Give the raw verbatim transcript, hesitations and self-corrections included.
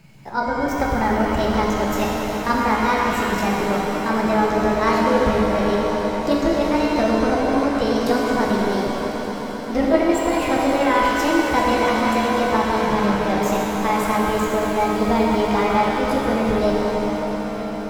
অব্যবস্থাপনার মধ্যে কাজ করছে। আমরা কার কাছে বিচার দিব? আমাদের অন্তত লাশগুলো বের করে দিই। কিন্তু এখানে তো কোনো উন্নতি যন্ত্রপাতি নেই। দুর্ঘটনাস্থলে স্বজনেরা আসছেন, তাদের আহাজারিকে পাতায় পানি হয়ে আছে। ফায়ার সার্ভিস কর্মীরা লিভার দিয়ে গার্ডার উঁচু করে তুলে